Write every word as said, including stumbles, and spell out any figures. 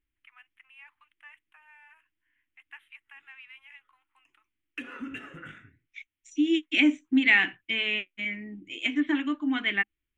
que mantenía juntas esta, estas fiestas navideñas en conjunto. Sí, es, mira, eh, eso es algo como de la